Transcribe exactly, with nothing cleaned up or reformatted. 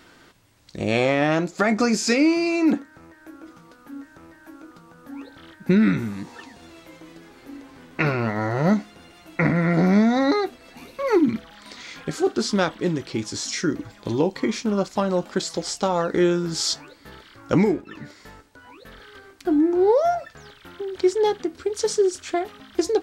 And frankly seen! Hmm. Mm. Mm. Hmm. If what this map indicates is true, the location of the final crystal star is... the moon. The moon? Isn't that the princess's tra- Isn't the